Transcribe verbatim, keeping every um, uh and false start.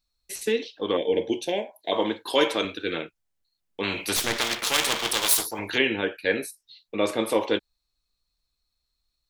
oder, oder Butter, aber mit Kräutern drinnen. Und das schmeckt dann wie Kräuterbutter, was du vom Grillen halt kennst. Und das kannst du auf dein